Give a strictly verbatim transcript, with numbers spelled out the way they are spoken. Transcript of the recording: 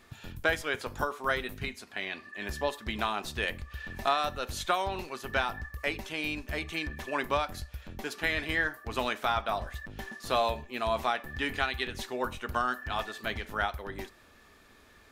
Basically, it's a perforated pizza pan, and it's supposed to be non-stick. Uh, the stone was about eighteen, eighteen to twenty bucks. This pan here was only five dollars. So, you know, if I do kind of get it scorched or burnt, I'll just make it for outdoor use.